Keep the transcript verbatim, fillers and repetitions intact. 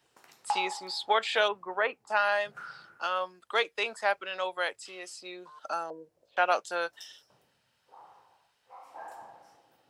T S U Sports Show. Great time. Um, great things happening over at T S U. Um, shout out to